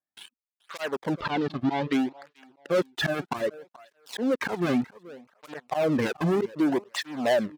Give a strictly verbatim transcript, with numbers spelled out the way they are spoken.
try the companions of Mahdi. Both terrified, soon recovering when they found they had only to do with two men.